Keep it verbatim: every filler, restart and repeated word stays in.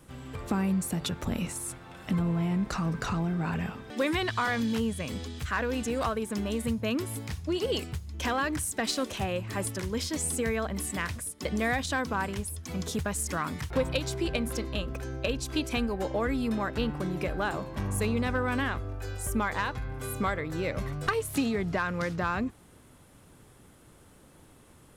Find such a place in a land called Colorado. Women are amazing. How do we do all these amazing things? We eat. Kellogg's Special K has delicious cereal and snacks that nourish our bodies and keep us strong. With H P Instant Ink, H P Tango will order you more ink when you get low, so you never run out. Smart app, smarter you. I see your downward dog.